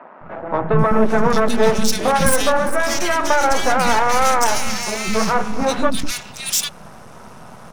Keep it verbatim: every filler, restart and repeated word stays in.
কত মানুষ এমন আছে ঘরের দরজা দিয়ে মারা যায় কিন্তু আত্মীয়